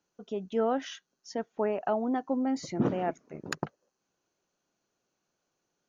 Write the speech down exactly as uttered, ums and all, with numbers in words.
Porque Josh se fue a una convención de arte.